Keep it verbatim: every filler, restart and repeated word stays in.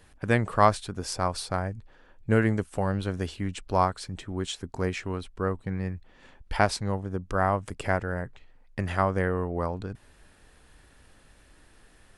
I then crossed to the south side, noting the forms of the huge blocks into which the glacier was broken in, passing over the brow of the cataract, and how they were welded.